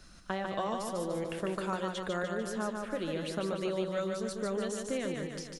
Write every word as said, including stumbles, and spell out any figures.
I have also learnt from cottage gardens how pretty are some of the old roses grown as standards.